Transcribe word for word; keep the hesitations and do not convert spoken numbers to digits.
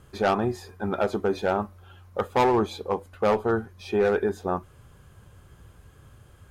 Azerbaijanis in Azerbaijan are followers of Twelver Shia Islam.